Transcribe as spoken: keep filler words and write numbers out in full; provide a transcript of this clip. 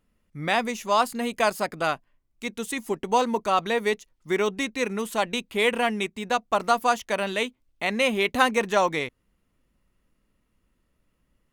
ਮੈਂ ਵਿਸ਼ਵਾਸ ਨਹੀਂ ਕਰ ਸਕਦਾ ਕਿ ਤੁਸੀਂ ਫੁੱਟਬਾਲ ਮੁਕਾਬਲੇ ਵਿੱਚ ਵਿਰੋਧੀ ਧਿਰ ਨੂੰ ਸਾਡੀ ਖੇਡ ਰਣਨੀਤੀ ਦਾ ਪਰਦਾਫਾਸ਼ ਕਰਨ ਲਈ ਇੰਨੇ ਹੇਠਾਂ ਗਿਰ ਜਾਓਗੇ।